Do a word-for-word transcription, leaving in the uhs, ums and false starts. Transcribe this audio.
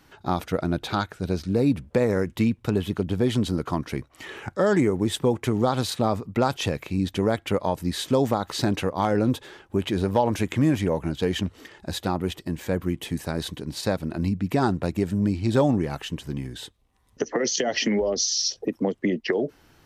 after an attack that has laid bare deep political divisions in the country. Earlier we spoke to Radoslav Blacek. He's director of the Slovak Centre Ireland, which is a voluntary community organisation established in February two thousand seven, and he began by giving me his own reaction to the news. The first reaction was it must be a joke.